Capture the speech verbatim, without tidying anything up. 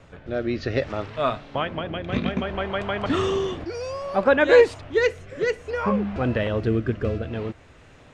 No, he's a hitman. Oh. Mine, mine, mine, mine, mine, mine, mine, mine, mine, mine. I've got no yes, boost! Yes, yes, no! One day I'll do a good goal that no one...